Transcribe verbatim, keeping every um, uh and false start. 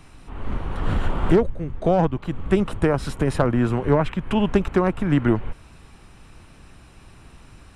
Eu concordo que tem que ter assistencialismo. Eu acho que tudo tem que ter um equilíbrio.